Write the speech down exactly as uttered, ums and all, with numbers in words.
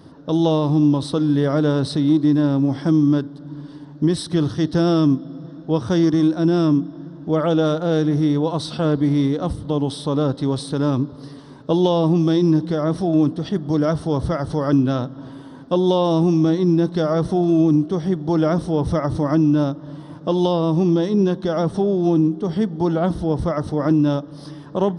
اللهم صل على سيدنا محمد مسك الختام وخير الأنام وعلى آله وأصحابه أفضل الصلاة والسلام. اللهم إنك عفو تحب العفو فاعف عنا. اللهم إنك عفو تحب العفو فاعف عنا. اللهم إنك عفو تحب العفو فاعف عنا. رب